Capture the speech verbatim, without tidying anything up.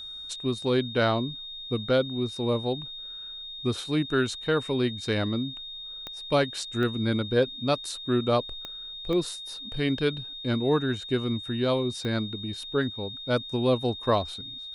was laid down, the bed was leveled, the sleepers carefully examined, spikes driven in a bit, nuts screwed up, posts painted, and orders given for yellow sand to be sprinkled at the level crossings.